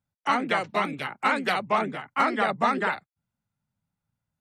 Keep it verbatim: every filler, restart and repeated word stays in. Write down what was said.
Anga banga, anga banga, anga banga.